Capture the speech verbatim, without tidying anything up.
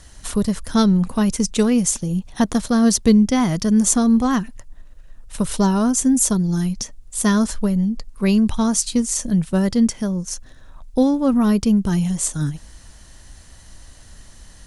would have come quite as joyously had the flowers been dead and the sun black. For flowers and sunlight, south wind, green pastures and verdant hills, all were riding by her side.